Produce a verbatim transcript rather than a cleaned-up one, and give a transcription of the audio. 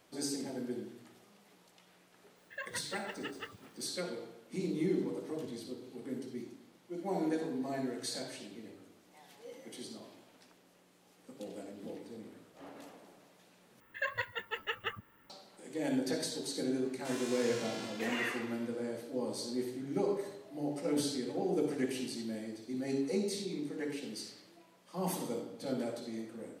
this thing having been extracted, discovered, he knew what the properties were, were going to be, with one little minor exception here, which is not all that important anyway. Again, the textbooks get a little carried away about how wonderful Mendeleev was, and if you look more closely at all the predictions he made, he made eighteen predictions, half of them turned out to be incorrect.